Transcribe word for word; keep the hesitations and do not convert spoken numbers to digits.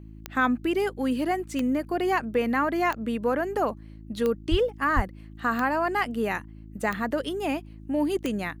ᱦᱟᱢᱯᱤ ᱨᱮ ᱩᱭᱦᱟᱹᱨᱟᱱ ᱪᱤᱱᱦᱟᱹ ᱠᱚ ᱨᱮᱭᱟᱜ ᱵᱮᱱᱟᱣ ᱨᱮᱭᱟᱜ ᱵᱤᱵᱚᱨᱚᱱ ᱫᱚ ᱡᱚᱴᱤᱞ ᱟᱨ ᱦᱟᱦᱟᱲᱟᱣᱟᱱᱟᱜ ᱜᱮᱭᱟ ᱡᱟᱦᱟᱸ ᱫᱚ ᱤᱧᱮ ᱢᱩᱦᱤᱛᱤᱧᱟᱹ ᱾